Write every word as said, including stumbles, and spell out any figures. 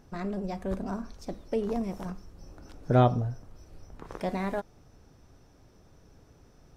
Mán đừng giặc rồi thằng ó chật pi á nghe con. Rộp mà. Cái ná rồi.